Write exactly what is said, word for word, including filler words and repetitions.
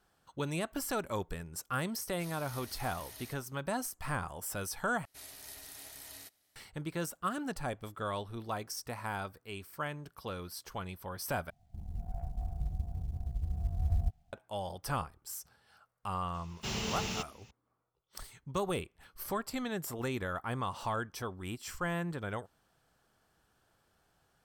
When the episode opens, I'm staying at a hotel because my best pal says her and because I'm the type of girl who likes to have a friend close twenty-four seven at all times. Um, uh-oh. But wait, fourteen minutes later, I'm a hard-to-reach friend, and I don't